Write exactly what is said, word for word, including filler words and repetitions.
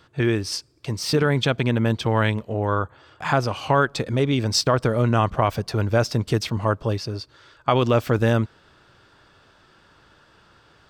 who is considering jumping into mentoring or has a heart to maybe even start their own nonprofit to invest in kids from hard places, I would love for them